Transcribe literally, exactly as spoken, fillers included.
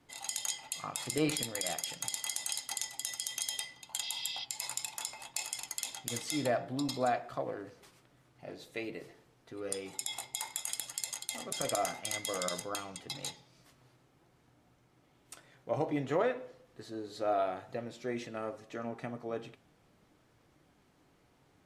oxidation reaction. You can see that blue-black color has faded to a, it looks like an amber or a brown to me. Well, I hope you enjoy it. This is a demonstration of Journal of Chemical Education.